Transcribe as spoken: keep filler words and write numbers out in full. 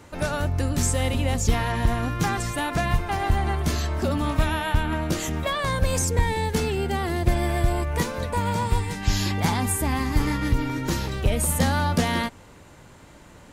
Tus heridas ya vas a ver cómo va la misma vida de cantar la sal que sobra.